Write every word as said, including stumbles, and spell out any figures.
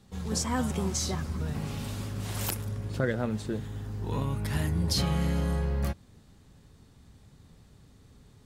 我虾子给你吃啊。杀给他们吃。我看见